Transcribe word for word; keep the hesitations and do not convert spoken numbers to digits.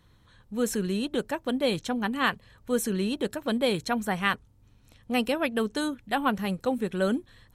vừa xử lý được các vấn đề trong ngắn hạn, vừa xử lý được các vấn đề trong dài hạn. Ngành kế hoạch đầu tư đã hoàn thành công việc lớn,